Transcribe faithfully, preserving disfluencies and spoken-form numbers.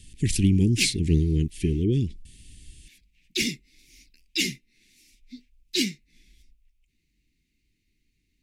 For three months, everything went fairly well.